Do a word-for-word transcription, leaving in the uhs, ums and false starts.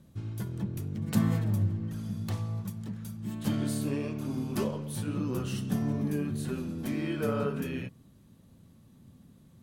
В тісні коробці лаштуються біля вікна.